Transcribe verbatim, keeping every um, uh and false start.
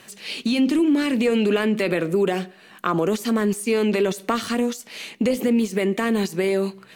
Y entre un mar de ondulante verdura, amorosa mansión de los pájaros, desde mis ventanas veo